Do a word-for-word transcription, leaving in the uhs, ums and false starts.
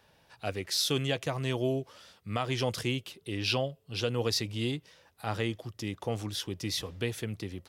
avec Sonia Carnero, Marie Gentric et Jean Jeannot Rességuier, à réécouter quand vous le souhaitez sur b f m t v point com.